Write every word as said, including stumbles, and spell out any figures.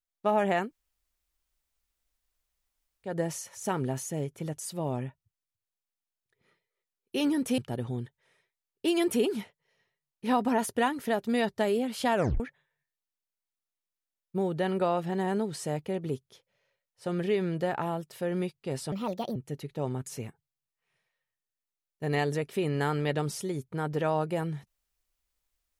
Vad har hänt? Lyckades samla sig till ett svar. Ingenting, hade hon. Ingenting. Jag bara sprang för att möta er, käror. Modern gav henne en osäker blick som rymde allt för mycket som Helga inte tyckte om att se. Den äldre kvinnan med de slitna dragen